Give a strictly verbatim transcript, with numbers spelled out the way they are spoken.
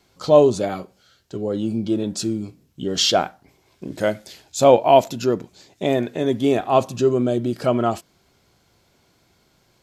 closeout to where you can get into your shot. Okay, so off the dribble. And and again, off the dribble may be coming off